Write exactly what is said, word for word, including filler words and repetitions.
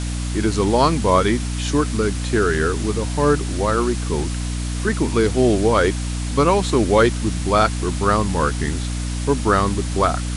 It is a long-bodied, short-legged terrier with a hard, wiry coat, frequently whole white, but also white with black or brown markings, or brown with black.